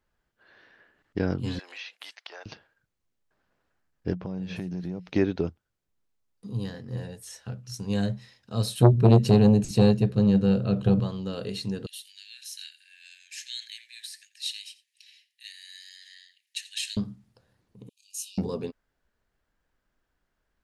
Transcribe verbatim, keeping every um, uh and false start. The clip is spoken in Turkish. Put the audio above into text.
Ya Yani, bizim iş git gel. Hep aynı evet. şeyleri yap, geri dön. Yani evet haklısın. Yani az çok böyle çevrende ticaret yapan ya da akrabanda, eşinde, dostunda varsa e, şu an en büyük sıkıntı şey e, çalışan insan bulabilmek.